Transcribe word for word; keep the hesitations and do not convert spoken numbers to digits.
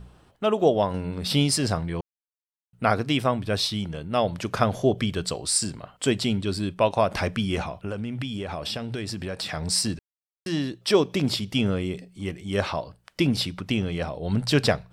那如果往新兴市场流，哪个地方比较吸引人？那我们就看货币的走势嘛。最近就是包括台币也好，人民币也好，相对是比较强势的。是就定期定额 也, 也, 也好，定期不定额也好，我们就讲